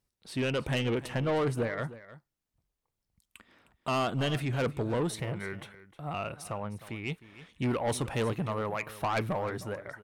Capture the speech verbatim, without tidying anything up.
So you end up paying about ten dollars there. Uh, and then if you had a below standard uh, selling fee, you would also pay like another like five dollars there.